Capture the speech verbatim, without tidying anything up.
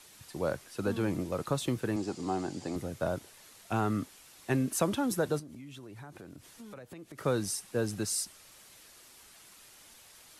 to work. So they're doing a lot of costume fittings at the moment and things like that. Um, and sometimes that doesn't usually happen. Mm. But I think because there's this